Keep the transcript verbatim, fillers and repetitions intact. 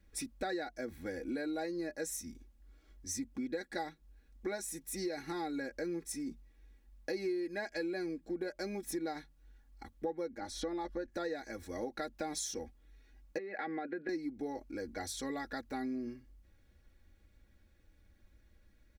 si taya eve le lae nye esi. Zikpui ɖeka kple sitiya hã le eŋuti eye ne ele ŋku ɖe eŋuti la, akpɔ be gasɔ la ƒe taya eveawo katã sɔ eye amadede yibɔ le gasɔ la katã ŋu.